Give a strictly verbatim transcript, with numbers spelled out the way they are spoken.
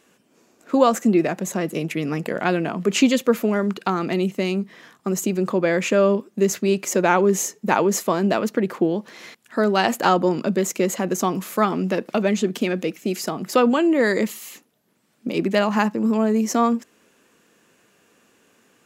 who else can do that besides Adrienne Lenker? I don't know. But she just performed um, Anything on the Stephen Colbert Show this week, so that was that was fun. That was pretty cool. Her last album, Hibiscus, had the song From that eventually became a Big Thief song. So I wonder if maybe that'll happen with one of these songs.